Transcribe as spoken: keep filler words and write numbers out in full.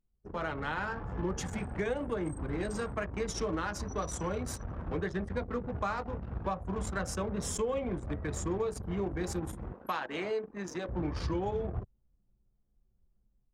Paraná, notificando a empresa para questionar situações onde a gente fica preocupado com a frustração de sonhos de pessoas que iam ver seus parentes, ia para um show.